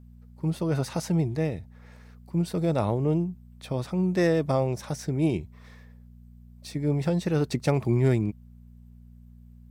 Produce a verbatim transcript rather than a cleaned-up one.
꿈속에서 사슴인데 꿈속에 나오는 저 상대방 사슴이 지금 현실에서 직장 동료인